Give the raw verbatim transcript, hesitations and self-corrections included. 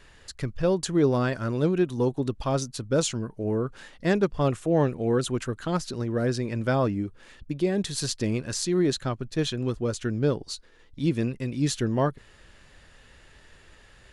is compelled to rely on limited local deposits of Bessemer ore and upon foreign ores which were constantly rising in value, began to sustain a serious competition with Western mills, even in Eastern markets.